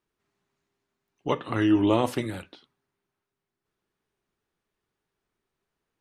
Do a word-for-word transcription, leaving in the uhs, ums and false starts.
What are you laughing at?